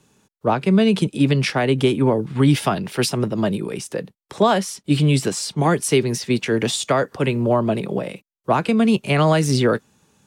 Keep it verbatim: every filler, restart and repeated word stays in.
Rocket Money can even try to get you a refund for some of the money wasted. Plus, you can use the Smart Savings feature to start putting more money away. Rocket Money analyzes your